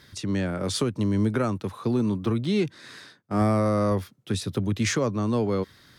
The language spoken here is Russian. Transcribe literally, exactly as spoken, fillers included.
этими сотнями мигрантов хлынут другие. А, то есть это будет еще одна новая